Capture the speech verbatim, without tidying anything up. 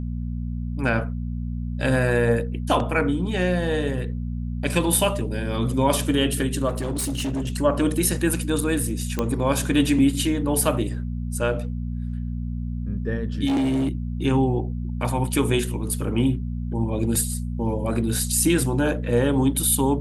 né? É, então, pra mim é. É que eu não sou ateu, né? O agnóstico ele é diferente do ateu no sentido de que o ateu ele tem certeza que Deus não existe. O agnóstico ele admite não saber, sabe? Entende? E eu, a forma que eu vejo, pelo menos pra mim, o agnos- o agnosticismo, né, é muito sobre